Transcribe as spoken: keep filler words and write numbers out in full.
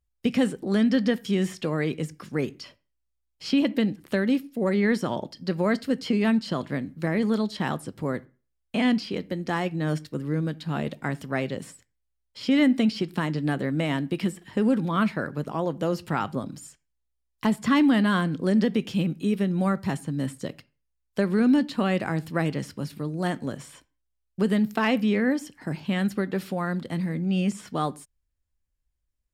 because Linda Diffew's story is great. She had been thirty-four years old, divorced with two young children, very little child support, and she had been diagnosed with rheumatoid arthritis. She didn't think she'd find another man because who would want her with all of those problems? As time went on, Linda became even more pessimistic. The rheumatoid arthritis was relentless. Within five years, her hands were deformed and her knees swelled